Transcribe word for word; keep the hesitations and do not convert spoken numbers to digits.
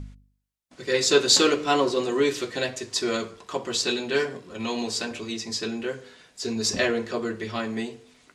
Okay, so the solar panels on the roof are connected to a copper cylinder, a normal central heating cylinder. It's in this airing cupboard behind me.